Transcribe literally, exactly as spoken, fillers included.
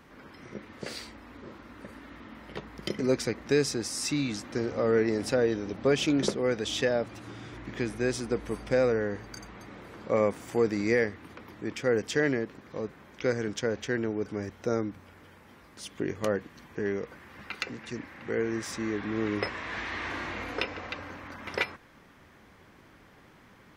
It looks like this is seized already inside either the bushings or the shaft, because this is the propeller uh, for the air. If you try to turn it, I'll go ahead and try to turn it with my thumb. It's pretty hard. There you go. You can barely see it moving.